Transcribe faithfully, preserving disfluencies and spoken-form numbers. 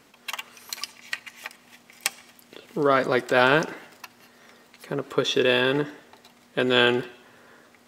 Right like that. Kind of push it in, and then